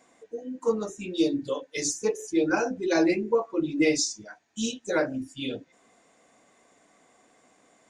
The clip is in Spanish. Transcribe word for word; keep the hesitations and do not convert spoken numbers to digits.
Un conocimiento excepcional de la lengua polinesia y tradiciones.